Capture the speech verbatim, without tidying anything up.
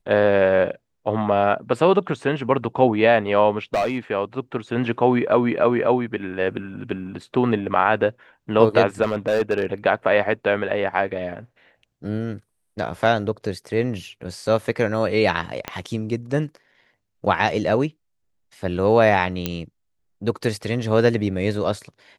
آه هما بس هو دكتور سترينج برضو قوي، يعني هو مش ضعيف، يعني هو دكتور سترينج قوي قوي قوي قوي بال... بال... بالستون اللي معاه ده، اللي هو هو بتاع جدا. الزمن ده، يقدر يرجعك في اي حته يعمل اي حاجه يعني. امم لا فعلا دكتور سترينج، بس هو فكرة ان هو ايه، ع- حكيم جدا وعاقل قوي. فاللي هو يعني دكتور سترينج هو ده اللي بيميزه اصلا.